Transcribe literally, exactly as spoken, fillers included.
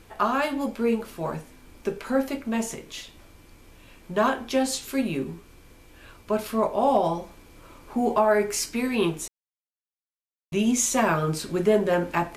I will bring forth the perfect message, not just for you, but for all who are experiencing these sounds within them at